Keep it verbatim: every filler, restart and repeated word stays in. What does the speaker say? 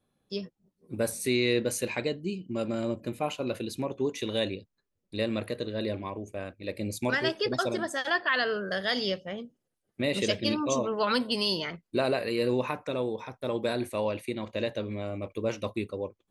فيها. بس بس الحاجات دي ما, ما ما بتنفعش الا في السمارت ووتش الغاليه، اللي هي الماركات الغاليه المعروفه يعني. لكن ما سمارت انا ووتش اكيد قلت مثلا بسألك على الغالية، فاهم؟ ماشي. مش اكيد لكن مش ب اه أربعمائة جنيه يعني. لا لا، هو حتى لو حتى لو ب ألف او ألفين او ثلاثة ما, ما بتبقاش دقيقه برضه.